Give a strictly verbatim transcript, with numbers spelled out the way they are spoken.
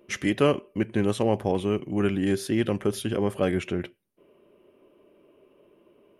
Später, mitten in der Sommerpause, wurde L E S C dann plötzlich aber freigestellt.